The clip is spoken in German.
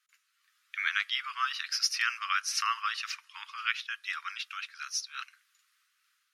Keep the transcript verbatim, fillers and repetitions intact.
Im Energiebereich existieren bereits zahlreiche Verbraucherrechte, die aber nicht durchgesetzt werden.